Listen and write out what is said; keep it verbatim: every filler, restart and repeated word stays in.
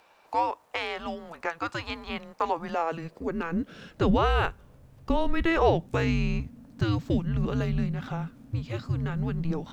ก็แอร์ลงเหมือนกันก็จะเย็นๆตลอดเวลาเลยวันนั้นแต่ว่าก็ไม่ได้ออกไปเจอฝนหรืออะไรเลยนะคะมีแค่คืนนั้นวันเดียว